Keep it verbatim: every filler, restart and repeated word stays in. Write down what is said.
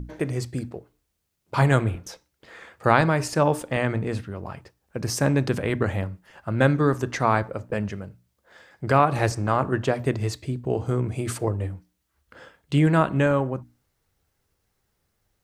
his people? By no means. For I myself am an Israelite, a descendant of Abraham, a member of the tribe of Benjamin. God has not rejected his people whom he foreknew. Do you not know what